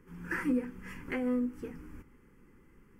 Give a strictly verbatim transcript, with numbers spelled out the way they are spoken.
Yeah, and yeah.